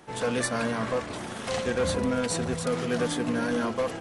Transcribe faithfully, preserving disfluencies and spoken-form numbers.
चालीस आए यहाँ पर लीडरशिप में, सिद्दीक साहब की लीडरशिप में आए यहाँ पर।